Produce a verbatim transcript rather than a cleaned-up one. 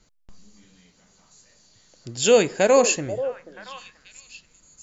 джой хорошими